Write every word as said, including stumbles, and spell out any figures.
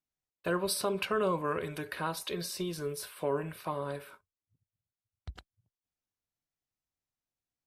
There was some turnover in the cast in seasons four and five.